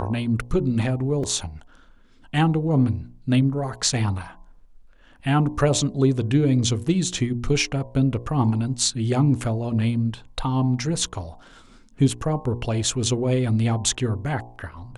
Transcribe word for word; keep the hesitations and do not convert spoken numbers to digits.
named Pudd'nhead Wilson, and a woman named Roxana. And presently the doings of these two pushed up into prominence a young fellow named Tom Driscoll, whose proper place was away in the obscure background.